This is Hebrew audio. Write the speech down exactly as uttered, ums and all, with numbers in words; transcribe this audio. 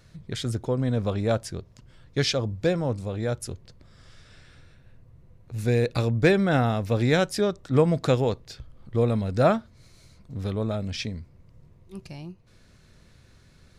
יש לזה כל מיני וריאציות. יש הרבה מאוד וריאציות. והרבה מהווריאציות לא מוכרות, לא למדע ולא לאנשים. אוקיי.